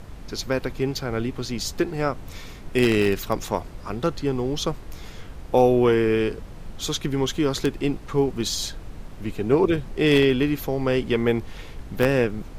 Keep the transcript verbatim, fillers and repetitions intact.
Altså hvad der kendetegner lige præcis den her, øh, frem for andre diagnoser. Og øh, så skal vi måske også lidt ind på, hvis vi kan nå det, øh, lidt i form af, jamen, hvad,